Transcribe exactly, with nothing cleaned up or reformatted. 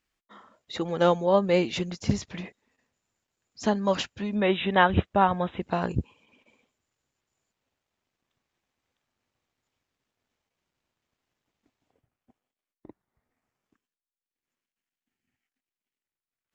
sur mon armoire, mais je n'utilise plus. Ça ne marche plus, mais je n'arrive pas à m'en séparer.